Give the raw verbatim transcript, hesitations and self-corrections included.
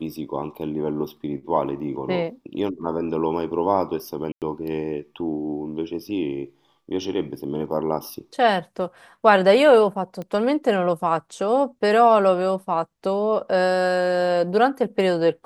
fisico, anche a livello spirituale, dicono. Sì. Io non avendolo mai provato e sapendo che tu invece sì, mi piacerebbe se me ne parlassi. Certo, guarda, io avevo fatto, attualmente non lo faccio, però lo avevo fatto eh, durante il periodo del